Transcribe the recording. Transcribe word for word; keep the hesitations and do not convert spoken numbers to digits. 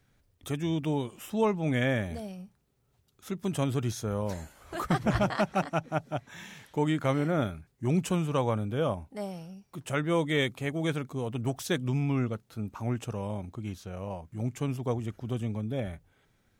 제주도 수월봉에 네. 슬픈 전설이 있어요. 거기 가면은 용천수라고 하는데요. 네. 그 절벽에 계곡에서 그 어떤 녹색 눈물 같은 방울처럼 그게 있어요. 용천수가 이제 굳어진 건데